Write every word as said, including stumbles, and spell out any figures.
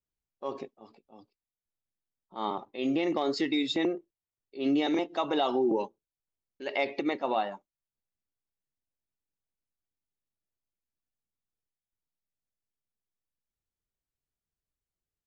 Okay okay okay. हाँ, Indian constitution India में कब लागू हुआ, मतलब एक्ट में कब आया?